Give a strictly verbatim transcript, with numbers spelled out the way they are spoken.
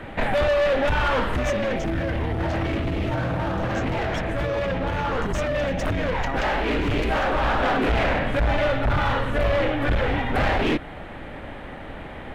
These imaginary roles may be those years fulfilled with this imaginary outcome.